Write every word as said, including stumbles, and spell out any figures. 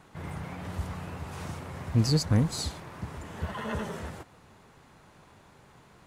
This is nice.